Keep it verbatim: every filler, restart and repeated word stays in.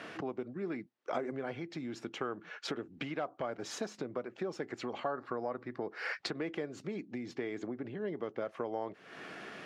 people have been really, I mean, I hate to use the term sort of beat up by the system, but it feels like it's real hard for a lot of people to make ends meet these days. And we've been hearing about that for a long time.